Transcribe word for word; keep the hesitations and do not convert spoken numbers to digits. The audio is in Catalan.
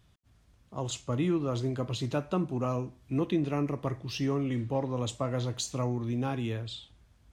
Els períodes d'incapacitat temporal no tindran repercussió en l'import de les pagues extraordinàries.